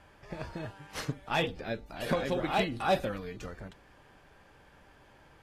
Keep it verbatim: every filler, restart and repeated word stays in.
I I I, I, I, I thoroughly enjoy country.